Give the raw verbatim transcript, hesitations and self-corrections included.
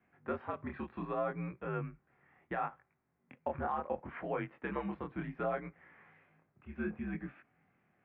das hat mich sozusagen, ähm, ja, auf eine Art auch gefreut. Denn man muss natürlich sagen, diese, diese,